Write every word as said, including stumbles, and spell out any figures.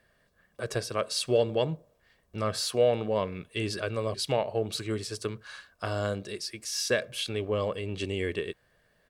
I tested like Swan One. Now, Swan One is another smart home security system, and it's exceptionally well engineered. It